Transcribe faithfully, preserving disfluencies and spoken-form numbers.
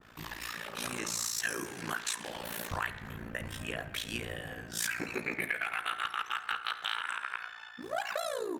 He is so much more frightening than he appears. Woohoo!